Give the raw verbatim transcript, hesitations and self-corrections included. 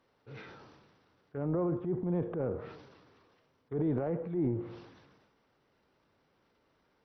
The Honorable Chief Minister very rightly